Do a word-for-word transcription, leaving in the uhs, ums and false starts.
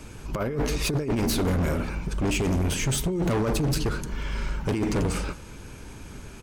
Поэт всегда имеется гомер, исключений не существует, а у латинских риторов